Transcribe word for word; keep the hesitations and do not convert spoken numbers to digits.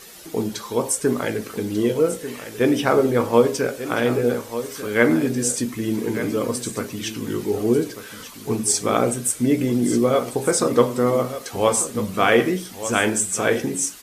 und trotzdem eine Premiere, denn ich habe mir heute eine fremde Disziplin in unser Osteopathiestudio geholt. Und zwar sitzt mir gegenüber Professor Doktor Thorsten Weidig, seines Zeichens